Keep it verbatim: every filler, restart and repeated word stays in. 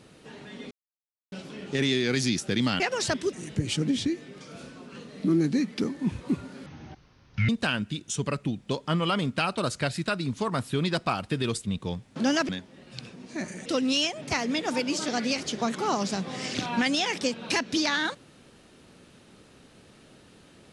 E resiste, rimane. Abbiamo saputo... Penso di sì, non è detto. In tanti, soprattutto, hanno lamentato la scarsità di informazioni da parte dello tecnico. Non ha detto niente, almeno venissero a dirci qualcosa, in maniera che capiamo.